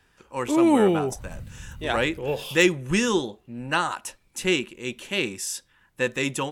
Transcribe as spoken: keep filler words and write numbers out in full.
or somewhere Ooh. about that, yeah. right? Ugh. They will not take a case that they don't